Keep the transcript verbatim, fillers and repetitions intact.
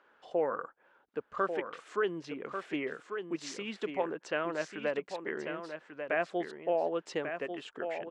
horror, the perfect horror, frenzy the of perfect fear, frenzy which seized upon the town after that experience, after that baffles experience, all attempt at description.